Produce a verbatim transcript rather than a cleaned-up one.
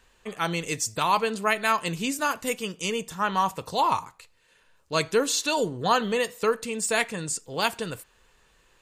I mean, it's Dobbins right now, and he's not taking any time off the clock. Like, there's still one minute, thirteen seconds left in the